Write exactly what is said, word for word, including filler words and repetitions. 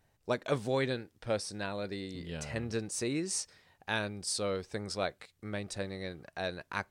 like avoidant personality yeah. tendencies. And so things like maintaining an, an